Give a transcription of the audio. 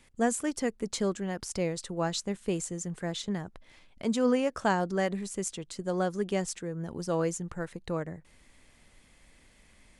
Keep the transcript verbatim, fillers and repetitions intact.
Leslie took the children upstairs to wash their faces and freshen up, and Julia Cloud led her sister to the lovely guest room that was always in perfect order.